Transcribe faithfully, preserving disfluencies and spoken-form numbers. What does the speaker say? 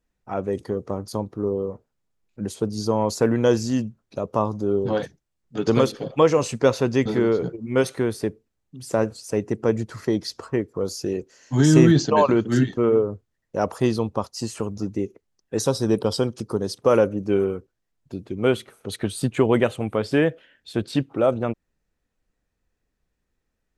avec, euh, par exemple, euh, le soi-disant salut nazi de la part de, Ouais, de de Musk. Trump, ouais. Moi, j'en suis persuadé Donald que Trump. Musk, c'est, ça, ça a été pas du tout fait exprès, quoi. C'est, Oui, c'est oui, oui, ça évident, le m'étonne. Oui, type. oui. euh, Et après, ils ont parti sur des, des... Et ça, c'est des personnes qui connaissent pas la vie de, de, de Musk. Parce que si tu regardes son passé, ce type-là vient